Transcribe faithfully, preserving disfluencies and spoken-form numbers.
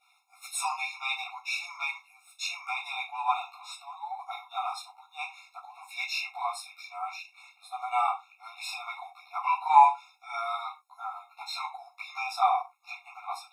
v co nejméně, nebo čím méně, čím méně regulovaném prostoru a udělá svobodně, tak o to větší bohatství přináší. To znamená, když si jdeme koupit jablko, tak si ho koupíme za, řekněme, dvacet